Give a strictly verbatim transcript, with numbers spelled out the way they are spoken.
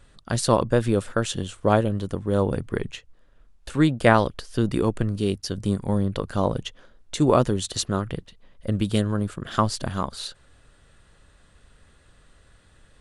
I saw a bevy of hearses ride under the railway bridge. Three galloped through the open gates of the Oriental College. Two others dismounted and began running from house to house.